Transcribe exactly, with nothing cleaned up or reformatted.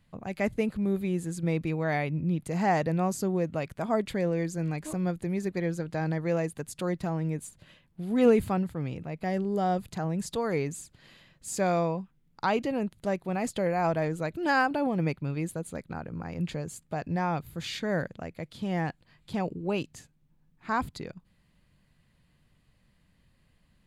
Like, I think movies is maybe where I need to head. And also with, like, the hard trailers and, like, some of the music videos I've done, I realized that storytelling is really fun for me. Like, I love telling stories. So I didn't, like, when I started out, I was like, nah, I don't want to make movies. That's, like, not in my interest. But now, for sure, like, I can't, can't wait. Have to.